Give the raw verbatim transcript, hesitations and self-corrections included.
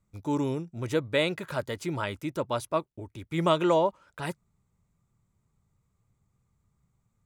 phone करून म्हज्या bank खात्याची म्हायती तपासपाक ओ टी पी मागलो काय